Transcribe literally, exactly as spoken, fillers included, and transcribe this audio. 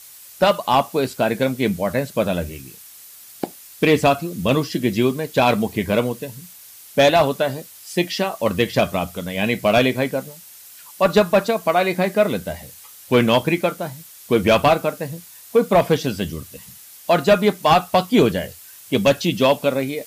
तब आपको इस कार्यक्रम की इंपॉर्टेंस पता लगेगी। प्रिय साथियों, मनुष्य के जीवन में चार मुख्य कर्म होते हैं। पहला होता है शिक्षा और दीक्षा प्राप्त करना, यानी पढ़ाई लिखाई करना। और जब बच्चा पढ़ाई लिखाई कर लेता है, कोई नौकरी करता है, कोई व्यापार करते हैं, कोई प्रोफेशन से जुड़ते हैं, और जब ये बात पक्की हो जाए कि बच्ची जॉब कर रही है,